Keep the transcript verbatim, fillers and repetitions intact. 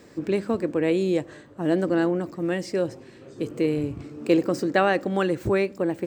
complejo que por ahí, hablando con algunos comercios, este, que les consultaba de cómo les fue con la fiesta